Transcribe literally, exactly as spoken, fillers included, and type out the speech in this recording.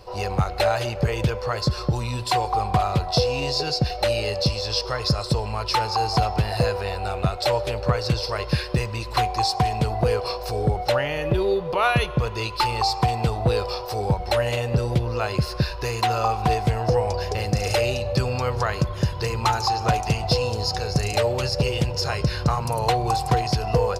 Yeah, my God, he paid the price. Who you talking about? Jesus? Yeah, Jesus Christ. I saw my treasures up in heaven. I'm not talking prices right. They be quick to spin the wheel for a brand new bike, but they can't spin the wheel for a brand new life. They love living wrong and they hate doing right. They minds is like they jeans, cause they always getting tight. I'ma always praise the Lord